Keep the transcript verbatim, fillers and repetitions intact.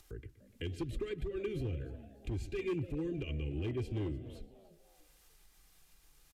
And subscribe to our newsletter to stay informed on the latest news.